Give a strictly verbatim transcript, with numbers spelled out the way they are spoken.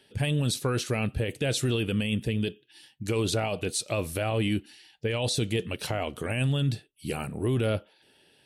Penguins first round pick. That's really the main thing that goes out that's of value. They also get Mikael Granlund, Jan Rutta,